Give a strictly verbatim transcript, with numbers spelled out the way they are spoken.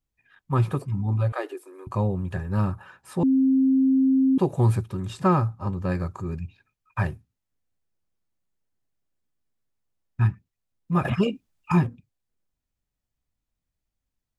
まあ、一つの問題解決に向かおうみたいな、そういうことをコンセプトにした、あの、大学でした。はい。はい。まあ、え、はい。